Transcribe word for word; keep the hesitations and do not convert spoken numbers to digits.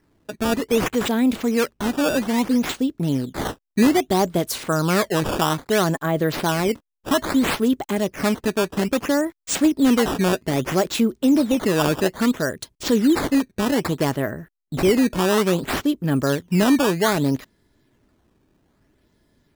The bed is designed for your ever-evolving sleep needs. Need a bed that's firmer or softer on either side? Helps you sleep at a comfortable temperature? Sleep Number Smart Beds let you individualize your comfort, so you sleep better together. J D Power ranks Sleep Number number one in